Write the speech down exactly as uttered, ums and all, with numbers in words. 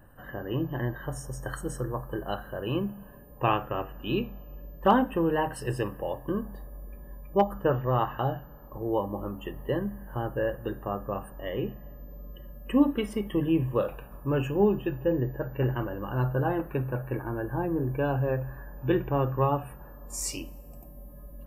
آخرين يعني نخصص تخصيص الوقت الآخرين. Paragraph D. Time to relax is important. وقت الراحة هو مهم جدا. هذا بالباراجراف A. Too busy to leave work. مشغول جدا لترك العمل، معناته لا يمكن ترك العمل. هاي نلقاها بالباراجراف C.